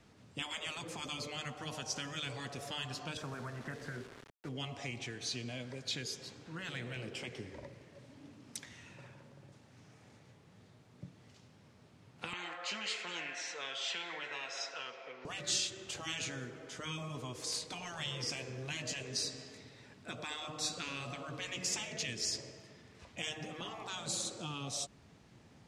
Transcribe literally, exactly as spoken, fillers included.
Yeah, when you look for those minor prophets, they're really hard to find, especially when you get to the one-pagers, you know. That's just really, really tricky. Our Jewish friends uh, share with us a rich treasure trove of stories and legends about uh, the rabbinic sages. And among those uh,